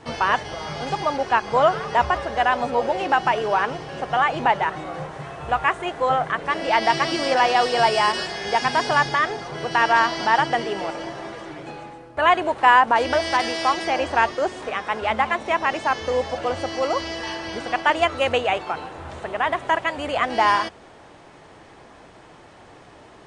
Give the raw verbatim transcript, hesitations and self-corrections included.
Empat, untuk membuka K U L dapat segera menghubungi Bapak Iwan setelah ibadah. Lokasi K U L akan diadakan di wilayah-wilayah Jakarta Selatan, Utara, Barat, dan Timur. Telah dibuka Bible Study Com seri seratus yang akan diadakan setiap hari Sabtu pukul sepuluh di Sekretariat G B I Icon. Segera daftarkan diri Anda.